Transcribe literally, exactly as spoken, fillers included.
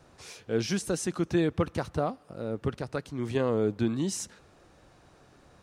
Euh, juste à ses côtés, Paul Carta, euh, Paul Carta qui nous vient euh, de Nice.